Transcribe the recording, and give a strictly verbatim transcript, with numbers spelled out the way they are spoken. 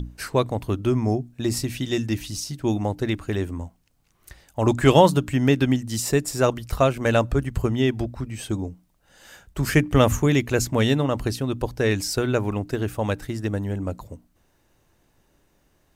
Choix qu'entre deux mots, laisser filer le déficit ou augmenter les prélèvements. En l'occurrence, depuis mai deux mille dix-sept, ces arbitrages mêlent un peu du premier et beaucoup du second. Touchées de plein fouet, les classes moyennes ont l'impression de porter à elles seules la volonté réformatrice d'Emmanuel Macron.